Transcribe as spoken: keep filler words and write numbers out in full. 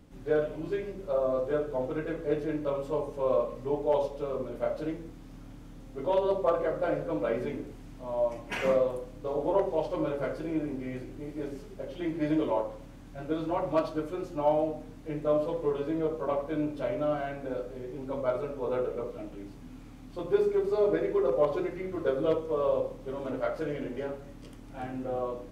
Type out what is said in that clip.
They are losing uh, their competitive edge in terms of uh, low-cost uh, manufacturing. Because of per capita income rising, uh, the, the overall cost of manufacturing is, is actually increasing a lot. And there is not much difference now in terms of producing a product in China and uh, in comparison to other developed countries. So this gives a very good opportunity to develop uh, you know, manufacturing in India. And uh,